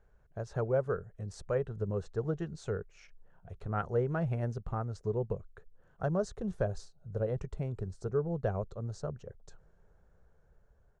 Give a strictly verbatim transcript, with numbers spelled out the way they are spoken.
As, however, in spite of the most diligent search, I cannot lay my hands upon this little book, I must confess that I entertain considerable doubt on the subject.